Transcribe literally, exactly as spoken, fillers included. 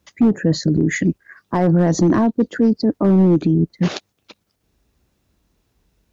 dispute resolution, either as an arbitrator or mediator.